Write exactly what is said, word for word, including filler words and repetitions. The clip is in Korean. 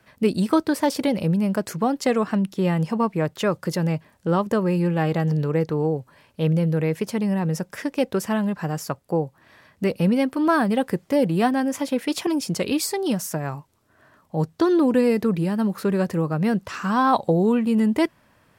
근데 이것도 사실은 에미넴과 두 번째로 함께한 협업이었죠. 그 전에 Love the Way You Lie라는 노래도 에미넴 노래에 피처링을 하면서 크게 또 사랑을 받았었고, 근데 에미넴뿐만 아니라 그때 리아나는 사실 피처링 진짜 일 순위였어요. 어떤 노래에도 리아나 목소리가 들어가면 다 어울리는 듯